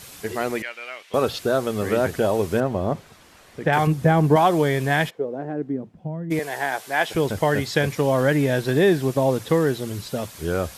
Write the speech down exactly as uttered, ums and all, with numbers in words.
They finally got it out. What a stab in the Crazy. back to Alabama, huh? Down down Broadway in Nashville. That had to be a party and a half. Nashville's party central already as it is with all the tourism and stuff. Yeah.